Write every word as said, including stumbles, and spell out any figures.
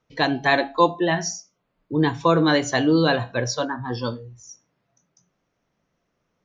cantar coplas, una forma de saludo a las personas mayores.